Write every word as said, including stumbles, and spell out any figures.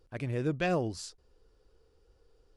I can hear the bells.